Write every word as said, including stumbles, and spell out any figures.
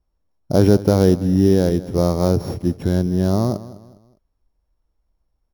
Ajatar est lié à Aitvaras lituanien.